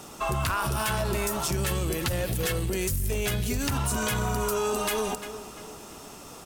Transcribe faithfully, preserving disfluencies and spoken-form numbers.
I'll endure in everything you do.